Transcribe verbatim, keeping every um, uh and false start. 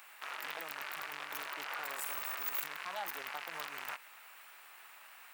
Io metto come di questa cosa, non so, magari è un po' come